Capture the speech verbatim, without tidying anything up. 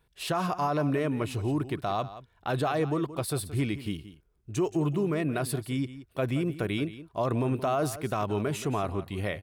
شاہ عالم نے مشہور کتاب عجائب القصص بھی لکھی جو اردو میں نثر کی قدیم ترین اور ممتاز کتابوں میں شمار ہوتی ہے۔